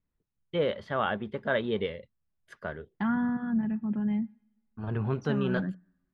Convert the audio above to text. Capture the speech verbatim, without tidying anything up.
で、シャワー浴びてから家で浸かる。ああ、なるほどね。まあでも本当にな、そうなんです。